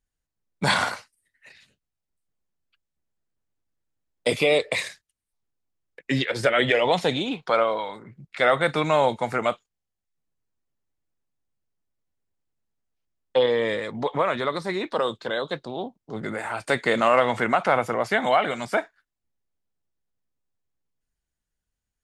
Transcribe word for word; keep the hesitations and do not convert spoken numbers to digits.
Es que yo, o sea, yo lo conseguí, pero creo que tú no confirmaste. Eh, bu- bueno, yo lo conseguí, pero creo que tú porque dejaste que no lo confirmaste la reservación o algo, no sé.